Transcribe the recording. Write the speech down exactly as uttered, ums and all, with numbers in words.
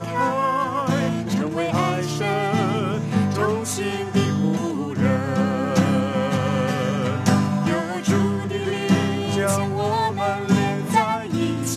成为爱神忠心的仆人。有主的灵将我们连在一起，